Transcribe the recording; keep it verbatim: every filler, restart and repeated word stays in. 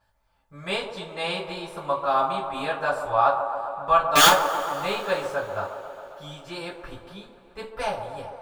में चेन्नई दी इस मकामी बियर दा सोआद बर्दाश्त नेईं करी सकदा की जे एह् फिक्की ते भैड़ी ऐ।